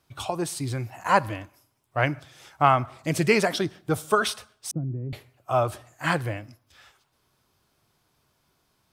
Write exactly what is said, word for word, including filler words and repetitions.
We call this season Advent, right? Um, and today is actually the first Sunday of Advent.